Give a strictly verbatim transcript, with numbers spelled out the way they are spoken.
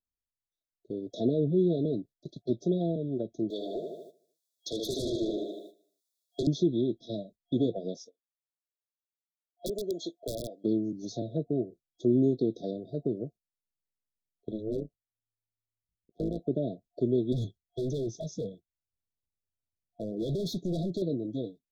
그 다낭 회의안은 특히 베트남 같은 경우 전체적으로 음식이 다 입에 맞았어요. 한국 음식과 매우 유사하고 종류도 다양하고요. 그리고 생각보다 금액이 굉장히 쌌어요. 어, 여덟 식구가 함께 갔는데